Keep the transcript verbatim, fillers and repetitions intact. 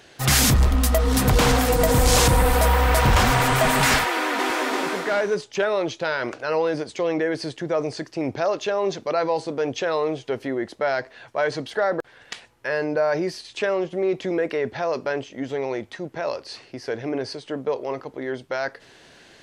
Guys, it's challenge time. Not only is it Sterling Davis's two thousand sixteen Palette Challenge, but I've also been challenged a few weeks back by a subscriber, and uh, he's challenged me to make a palette bench using only two palettes. He said him and his sister built one a couple years back,